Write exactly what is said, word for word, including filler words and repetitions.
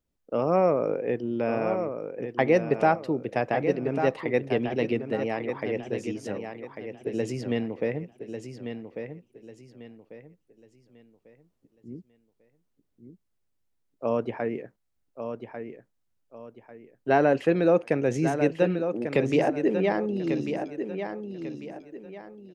اه ال- الحاجات بتاعته بتاعت عادل امام ديت حاجات جميله جدا يعني، وحاجات لذيذه، وحاجات لذيذ منه، فاهم؟ م? اه دي حقيقه. لا لا، الفيلم دوت كان لذيذ جدا، وكان بيقدم يعني